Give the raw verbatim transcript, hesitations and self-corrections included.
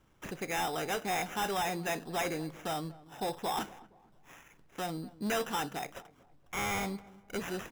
to figure out, like, okay, how do I invent writing from whole cloth, from no context? And it's just